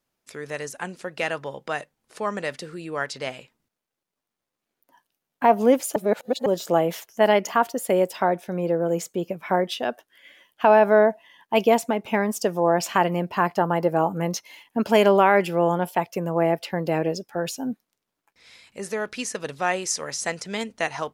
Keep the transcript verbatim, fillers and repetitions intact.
through that is unforgettable but formative to who you are today? I've lived such a privileged life that I'd have to say it's hard for me to really speak of hardship. However, I guess my parents' divorce had an impact on my development and played a large role in affecting the way I've turned out as a person. Is there a piece of advice or a sentiment that helped